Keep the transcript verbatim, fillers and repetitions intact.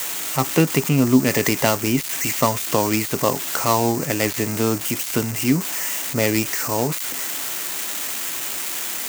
After taking a look at the database, we found stories about Carl Alexander Gibson Hill, Mary Cowles,